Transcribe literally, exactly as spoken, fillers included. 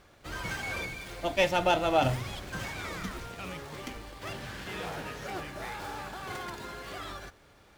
Oke, sabar, sabar.